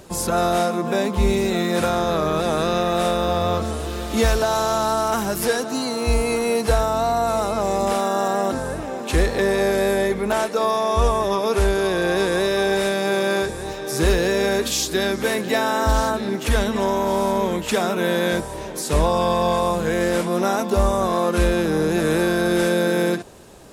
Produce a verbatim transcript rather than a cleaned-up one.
سر بگیرم یه لحظه دیدن که عیب نداره زشته بگن که نوکرت صاحب نداره